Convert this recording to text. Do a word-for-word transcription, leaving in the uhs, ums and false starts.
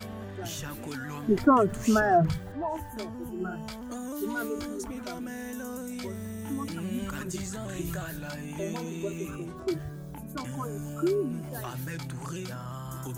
You can't smile. No, the man. The man is